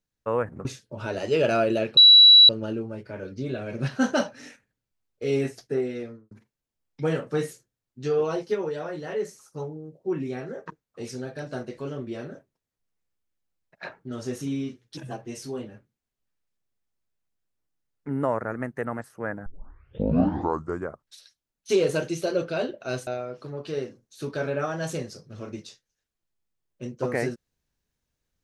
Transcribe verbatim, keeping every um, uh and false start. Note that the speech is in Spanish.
todo esto. Ojalá llegara a bailar con, con Maluma y Karol G, la verdad. Este, bueno, pues yo al que voy a bailar es con Juliana, es una cantante colombiana. No sé si quizá te suena. No, realmente no me suena. Rol de allá. Sí, es artista local, hasta como que su carrera va en ascenso, mejor dicho. Ok, Entonces,